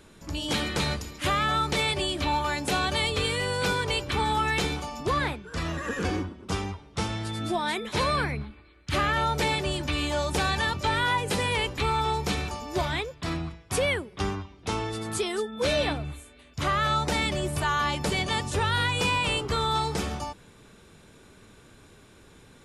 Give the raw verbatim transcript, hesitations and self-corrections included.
How many horns on a unicorn? One. One horn. How many wheels on a bicycle? One, two. Two wheels. How many sides in a triangle?